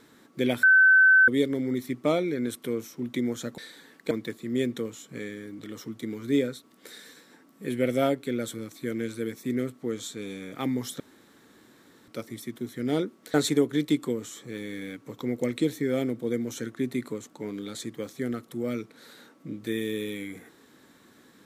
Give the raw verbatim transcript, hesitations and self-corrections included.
de la gobierno municipal en estos últimos acontecimientos eh, de los últimos días. Es verdad que las asociaciones de vecinos pues eh, han mostrado institucional. Han sido críticos, eh, pues como cualquier ciudadano podemos ser críticos con la situación actual de